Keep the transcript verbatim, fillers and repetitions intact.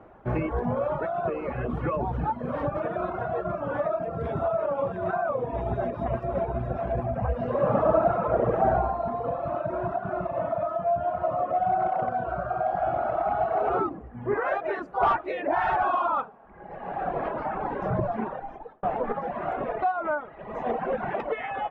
Pete, Rixey, and Jones. Rip his fucking head off!